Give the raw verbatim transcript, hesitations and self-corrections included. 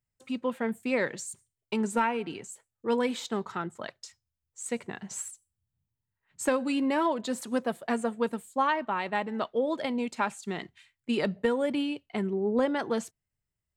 people from fears, anxieties, relational conflict, sickness. So we know just with a, as a, with a flyby that in the Old and New Testament, the ability and limitless